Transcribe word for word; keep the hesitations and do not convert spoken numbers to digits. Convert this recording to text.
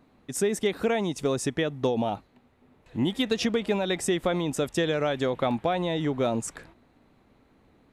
Полицейских хранить велосипед дома. Никита Чебыкин, Алексей Фоминцев, телерадиокомпания «Юганск».